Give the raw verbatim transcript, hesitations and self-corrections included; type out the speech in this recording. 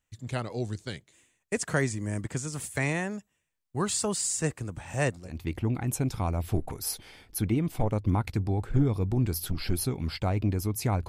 you can kind of overthink. It's crazy, man, because as a fan, we're so sick in the head. Entwicklung ein zentraler Fokus. Zudem fordert Magdeburg höhere Bundeszuschüsse, um steigende Sozialkosten